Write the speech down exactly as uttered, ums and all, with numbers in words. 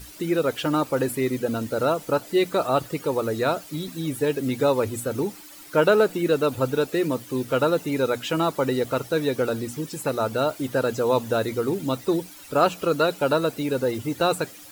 ತೀರ ರಕ್ಷಣಾ ಪಡೆ ಸೇರಿದ ನಂತರ ಪ್ರತ್ಯೇಕ ಆರ್ಥಿಕ ವಲಯ ಇಇಝೆಡ್ ನಿಗಾ ವಹಿಸಲು ಕಡಲ ತೀರದ ಭದ್ರತೆ ಮತ್ತು ಕಡಲ ತೀರ ರಕ್ಷಣಾ ಪಡೆಯ ಕರ್ತವ್ಯಗಳಲ್ಲಿ ಸೂಚಿಸಲಾದ ಇತರ ಜವಾಬ್ದಾರಿಗಳು ಮತ್ತು ರಾಷ್ಟ್ರದ ಕಡಲ ತೀರದ ಹಿತಾಸಕ್ತಿ